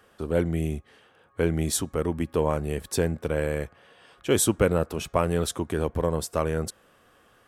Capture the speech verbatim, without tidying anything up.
Veľmi, veľmi super ubytovanie v centre, čo je super na tom Španielsku, keď ho porovnám s Talianskom.